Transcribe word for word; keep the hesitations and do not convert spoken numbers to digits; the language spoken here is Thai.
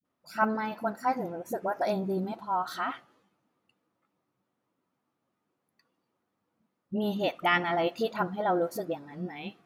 ทำไมคนไข้ถึงรู้สึกว่าตัวเองดีไม่พอคะมีเหตุการณ์อะไรที่ทำให้เรารู้สึกอย่างนั้นไหม